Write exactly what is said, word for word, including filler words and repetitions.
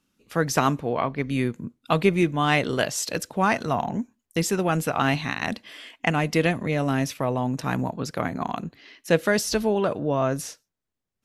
for example, I'll give you, I'll give you my list. It's quite long. These are the ones that I had, and I didn't realize for a long time what was going on. So first of all, it was